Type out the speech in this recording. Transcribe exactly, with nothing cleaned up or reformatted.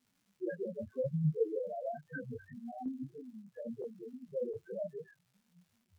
La plataforma interior abarca aproximadamente un tanto de kilómetros cuadrados.